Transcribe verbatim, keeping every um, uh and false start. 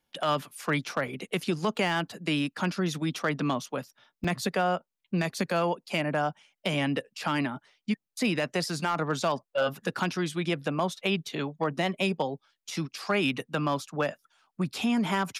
of free trade. If you look at the countries we trade the most with, Mexico, Mexico, Canada, and China, you see that this is not a result of the countries we give the most aid to were then able to trade the most with. We can have